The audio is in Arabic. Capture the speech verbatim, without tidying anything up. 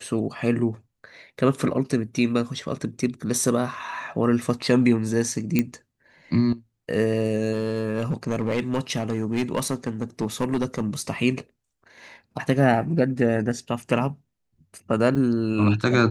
حلو. كمان في الالتيميت تيم بقى، نخش في الالتيميت تيم لسه بقى حوار الفات تشامبيونز لسه جديد. امم. آه هو كان أربعين ماتش على يومين، واصلا كان انك توصل له ده كان مستحيل، محتاجة بجد ناس بتعرف تلعب. فده ال... محتاجة